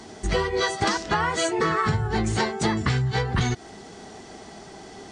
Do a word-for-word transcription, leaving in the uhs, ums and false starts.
Goodness, stop us now, except